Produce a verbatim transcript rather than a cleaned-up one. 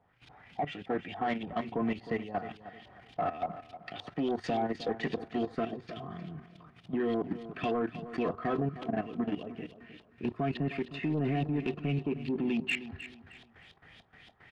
actually right behind me, I'm going to make a, uh, uh, a spool-sized, or tip of spool-sized, um, Euro-colored fluorocarbon, and I really like it. Been flying test for two and a half years, I plan to get good leech.